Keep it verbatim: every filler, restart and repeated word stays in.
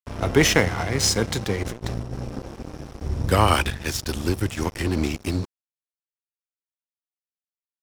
Abishai said to David, God has delivered your enemy in